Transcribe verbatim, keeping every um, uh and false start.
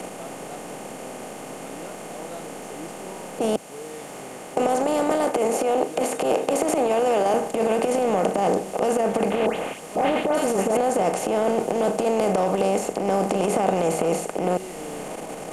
Y lo que más me llama la atención es que ese señor de verdad yo creo que es inmortal, o sea, porque hace todas sus escenas de acción, no tiene dobles, no utiliza arneses, no